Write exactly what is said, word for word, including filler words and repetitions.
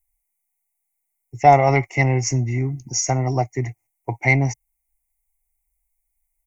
Without other candidates in view, the Senate elected Pupienus.